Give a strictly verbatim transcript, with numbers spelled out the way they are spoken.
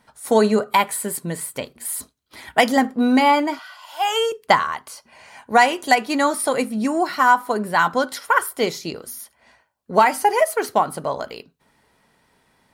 for your ex's mistakes, right? Like men hate that, right? Like, you know, so if you have, for example, trust issues, why is that his responsibility?